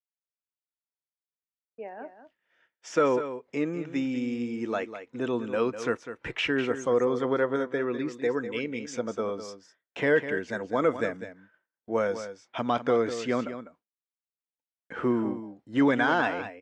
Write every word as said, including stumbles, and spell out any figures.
Yeah. So in the like little notes or pictures or photos or whatever that they released, they were naming some of those characters, and one of them was Hamato Shiono, who you and I